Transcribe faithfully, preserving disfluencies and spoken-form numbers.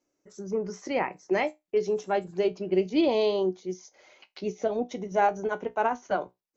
industriais, né? A gente vai dizer de ingredientes que são utilizados na preparação.